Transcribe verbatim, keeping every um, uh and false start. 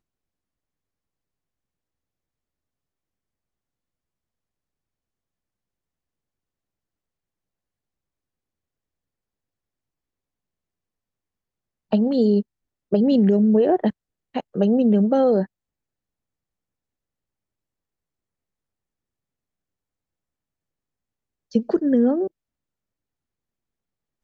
Bánh mì, bánh mì nướng muối ớt à? Hay bánh mì nướng bơ à? Trứng cút nướng.